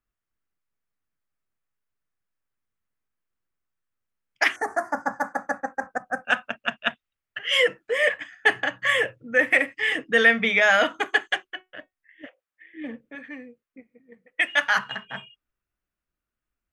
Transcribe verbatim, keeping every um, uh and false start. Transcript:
De del Envigado.